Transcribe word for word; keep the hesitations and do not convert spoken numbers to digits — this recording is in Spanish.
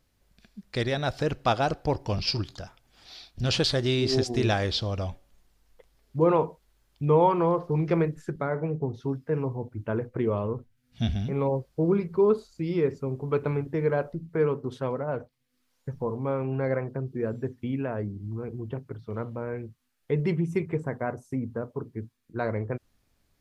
querían hacer pagar por consulta. No sé si allí se Uh, estila eso o no. bueno, no, no, únicamente se paga con consulta en los hospitales privados. Ujú. En los públicos sí, eh, son completamente gratis, pero tú sabrás, se forman una gran cantidad de filas y mu- muchas personas van. Es difícil que sacar cita porque la gran cantidad